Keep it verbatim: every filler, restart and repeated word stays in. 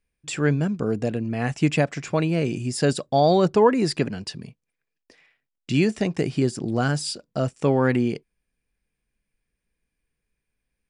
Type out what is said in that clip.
to remember that in Matthew chapter twenty-eight, he says, all authority is given unto me. Do you think that he has less authority